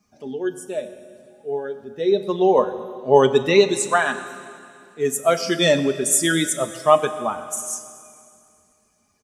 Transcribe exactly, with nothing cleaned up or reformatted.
The Lord's Day, or the Day of the Lord, or the Day of His Wrath, is ushered in with a series of trumpet blasts.